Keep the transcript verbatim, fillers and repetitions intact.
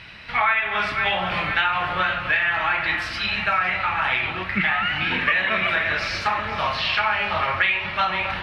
I was born, thou wert there, I did see thy eye look at me, then like the sun doth shine on a rain-bunny.